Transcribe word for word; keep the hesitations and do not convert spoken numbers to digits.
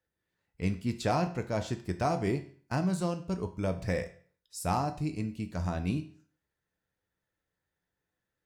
इनकी चार प्रकाशित किताबें अमेज़न पर उपलब्ध है। साथ ही इनकी कहानी